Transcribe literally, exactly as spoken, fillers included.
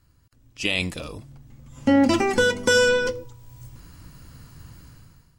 Django.